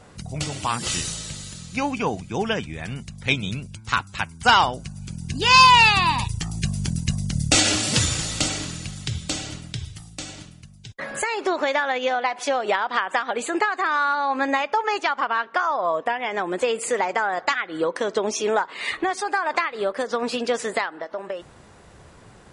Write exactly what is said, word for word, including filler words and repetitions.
空中巴士悠悠游乐园陪您啪啪照，耶！再度回到了悠悠 Live Show 摇爬照，好利森套套，我们来东北角爬爬 Go。当然呢，我们这一次来到了大理游客中心了。那说到了大理游客中心，就是在我们的东北。